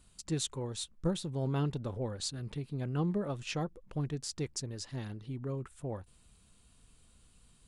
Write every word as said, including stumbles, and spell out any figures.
discourse, Percival mounted the horse, and taking a number of sharp-pointed sticks in his hand, he rode forth.